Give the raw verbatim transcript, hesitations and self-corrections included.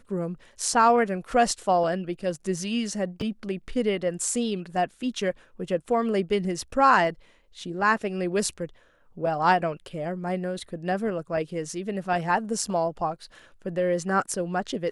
bridegroom, soured and crestfallen because disease had deeply pitted and seamed that feature which had formerly been his pride, she laughingly whispered, "Well, I don't care. My nose could never look like his, even if I had the smallpox, for there is not so much of it